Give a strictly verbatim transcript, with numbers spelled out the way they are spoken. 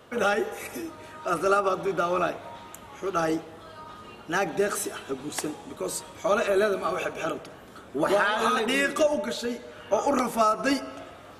بداي أصلا بدي داولاي حداي ناك دقسي أقولسن because حوله إلى ما هو يحب حرته وحديقة وكشيء أو الرفاضي